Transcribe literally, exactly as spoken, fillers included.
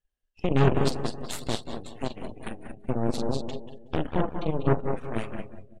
He noticed the statement reading and he resisted and hoped he would refrain.